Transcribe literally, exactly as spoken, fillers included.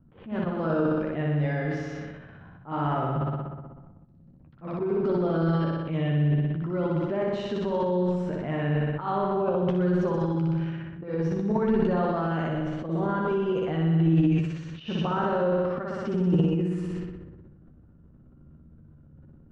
cantaloupe, and there's um, arugula and grilled vegetables and olive oil drizzled. There's mortadella and salami and these ciabatta crostinis.